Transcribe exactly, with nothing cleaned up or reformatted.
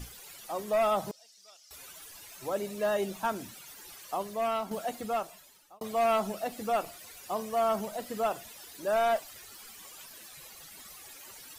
الله أكبر ولله الحمد. الله أكبر الله أكبر الله أكبر. لا